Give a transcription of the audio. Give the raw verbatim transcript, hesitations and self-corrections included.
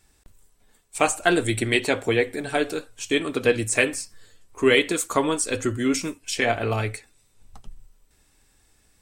Fast alle Wikimedia-Projektinhalte stehen unter der Lizenz Creative Commons Attribution Share Alike.